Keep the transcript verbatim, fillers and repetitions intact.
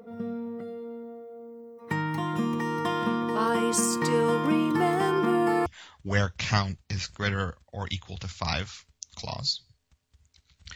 I still remember where count is greater or equal to five clause.